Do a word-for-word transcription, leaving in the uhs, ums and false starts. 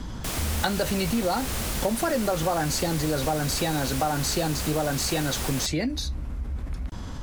En definitiva, com farem dels valencians i les valencianes valencians i valencianes conscients?